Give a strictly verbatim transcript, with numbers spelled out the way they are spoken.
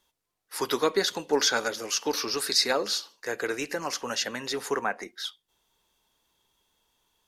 Fotocòpies compulsades dels cursos oficials que acrediten els coneixements informàtics.